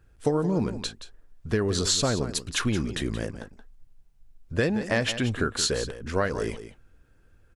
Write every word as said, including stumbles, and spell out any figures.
For a moment, there was a silence between the two men. Then Ashton-Kirk said dryly,